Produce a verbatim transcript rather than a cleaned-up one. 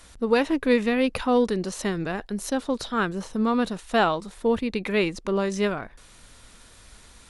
The weather grew very cold in December, and several times the thermometer fell to forty degrees below zero.